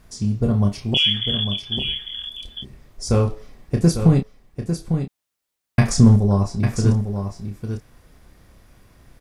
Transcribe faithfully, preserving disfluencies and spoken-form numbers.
See, but a much lower, but a much lower. So at this so, point, at this point, maximum velocity, maximum for the velocity for the